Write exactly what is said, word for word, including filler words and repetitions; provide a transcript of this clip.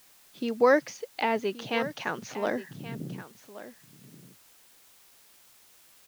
He works as a He camp works as counselor. a camp counselor.